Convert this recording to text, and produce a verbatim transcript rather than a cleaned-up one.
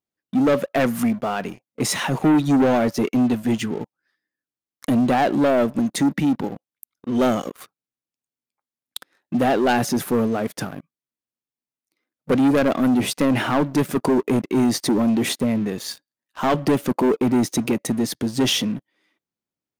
You love everybody. It's who you are as an individual. And that love, when two people love, that lasts for a lifetime. But you got to understand how difficult it is to understand this. How difficult it is to get to this position